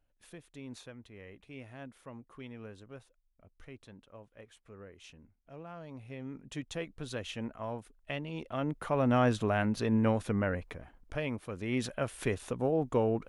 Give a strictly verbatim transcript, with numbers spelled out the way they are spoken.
fifteen seventy-eight, he had from Queen Elizabeth a patent of exploration, allowing him to take possession of any uncolonized lands in North America, paying for these a fifth of all gold